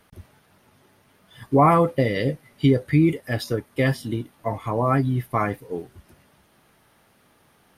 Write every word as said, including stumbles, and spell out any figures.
While there, he appeared as the guest lead on Hawaii Five-O.